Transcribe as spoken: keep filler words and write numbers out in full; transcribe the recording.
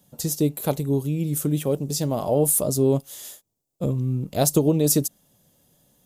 Statistik-Kategorie, die fülle ich heute ein bisschen mal auf. Also ähm, erste Runde ist jetzt